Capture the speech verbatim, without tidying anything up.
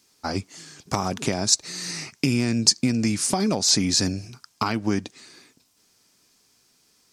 podcast. And in the final season, I would